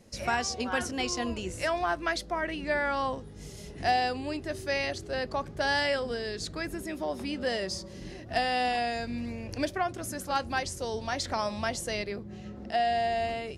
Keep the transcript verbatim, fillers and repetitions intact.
Faz é um impersonation lado, disso. É um lado mais party girl, uh, muita festa, cocktails, coisas envolvidas. Uh, mas pronto, trouxe esse lado mais soul, mais calmo, mais sério. Uh,